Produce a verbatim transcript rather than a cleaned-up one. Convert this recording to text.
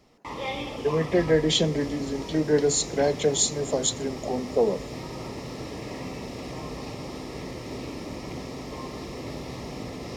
Limited edition release included a scratch of Sniff ice cream cone cover.